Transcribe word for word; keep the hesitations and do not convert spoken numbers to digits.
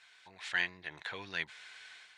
friend and co-laborer